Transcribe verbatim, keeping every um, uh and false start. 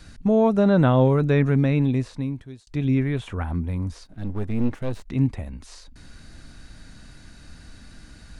More than an hour they remain listening to his delirious ramblings, and with interest intense.